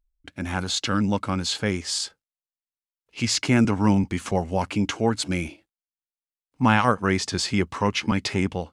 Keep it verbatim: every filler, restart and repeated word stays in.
and had a stern look on his face. He scanned the room before walking towards me. My heart raced as he approached my table,